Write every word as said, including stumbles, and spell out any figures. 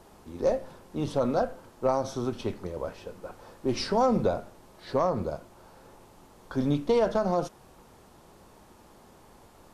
ile insanlar rahatsızlık çekmeye başladılar. Ve şu anda şu anda klinikte yatan hasta